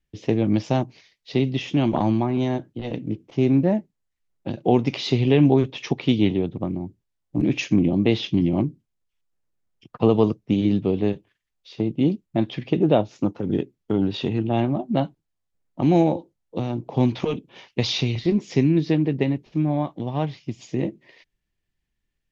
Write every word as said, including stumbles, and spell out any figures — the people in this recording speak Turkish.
seviyorum. Mesela şeyi düşünüyorum, Almanya'ya gittiğimde e, oradaki şehirlerin boyutu çok iyi geliyordu bana. Yani üç milyon, beş milyon. Kalabalık değil, böyle şey değil. Yani Türkiye'de de aslında tabii öyle şehirler var da, ama o e, kontrol, ya şehrin senin üzerinde denetimi va- var hissi